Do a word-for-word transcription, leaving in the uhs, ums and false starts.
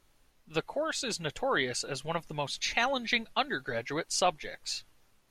The course is notorious as one of the most challenging undergraduate subjects.